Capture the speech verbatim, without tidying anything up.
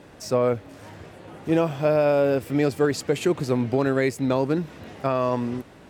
So, you know, uh, for me it was very special because I'm born and raised in Melbourne. Um,